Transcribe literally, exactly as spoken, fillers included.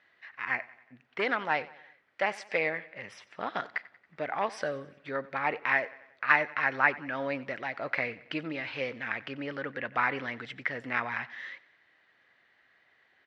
I then I'm like, that's fair as fuck. But also your body, I, I, I like knowing that, like, okay, give me a head nod, give me a little bit of body language, because now I